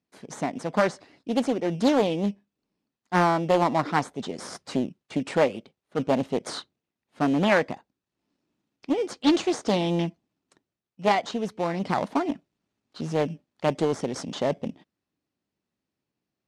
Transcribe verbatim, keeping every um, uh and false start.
sentence. Of course, you can see what they're doing. Um, they want more hostages to, to trade for benefits from America. And it's interesting that she was born in California. She's a, got dual citizenship. And